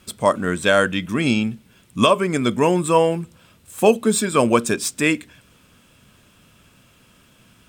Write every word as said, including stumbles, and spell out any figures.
Partner Zara D. Green, Loving in the Grown Zone focuses on what's at stake